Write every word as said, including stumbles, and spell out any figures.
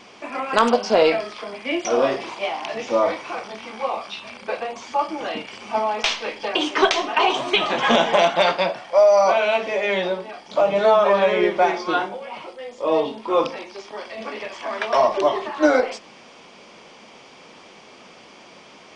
Number two. Oh, wait. Yeah, and it's very potent if you watch. But then suddenly, her eyes flick down. He's got the basic. Oh, I don't hear him. Fucking hell, you bastard. Oh, good. Oh, fuck.